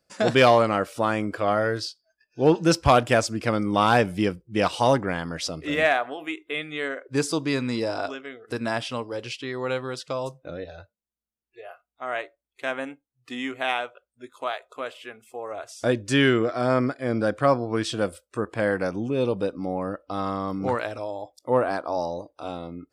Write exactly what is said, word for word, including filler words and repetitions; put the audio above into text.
We'll be all in our flying cars. Well, this podcast will be coming live via via hologram or something. Yeah, we'll be in your. This will be in the uh, living room. The National Registry or whatever it's called. Oh yeah. Yeah. All right, Kevin. Do you have the qu- question for us? I do, um, and I probably should have prepared a little bit more. Um, or at all. Or at all. Um,